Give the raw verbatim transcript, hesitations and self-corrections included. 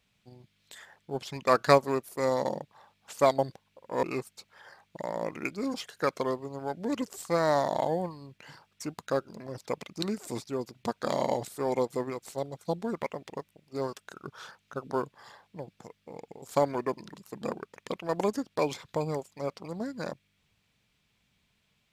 Hm, в общем-то, оказывается, самым, э, есть, а, две девушки, которые за него борются, а он типа как не может определиться, ждет, пока все разовьется само собой, и потом просто делает как, как бы, ну, э, самый удобный для себя выбор. Поэтому обратите, пож- пожалуйста, на это внимание.